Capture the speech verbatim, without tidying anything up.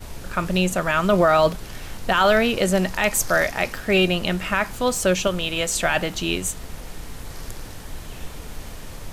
companies around the world, Valerie is an expert at creating impactful social media strategies.